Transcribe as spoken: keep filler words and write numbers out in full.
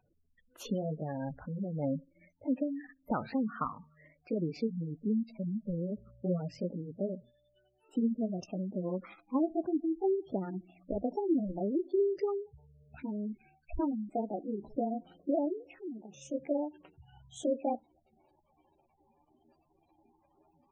亲爱的朋友们，大家早上好，这里是语音晨读，我是李贝。今天的晨读还和大家分享我的赞美雷军中他创作的一篇原创的诗歌，诗歌